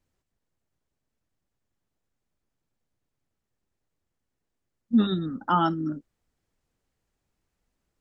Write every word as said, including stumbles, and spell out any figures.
Hmm, anladım.